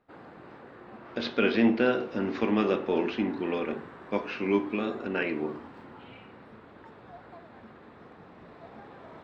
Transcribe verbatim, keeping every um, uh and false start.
Es presenta en forma de pols incolora, poc soluble en aigua.